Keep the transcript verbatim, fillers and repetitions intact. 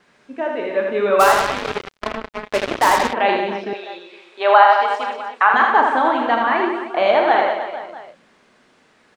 Brincadeira, viu? Eu acho que tem idade pra isso. E eu acho que esse, a natação, ainda mais ela,